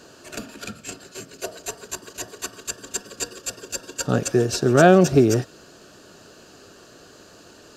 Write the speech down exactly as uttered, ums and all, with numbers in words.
like this around here.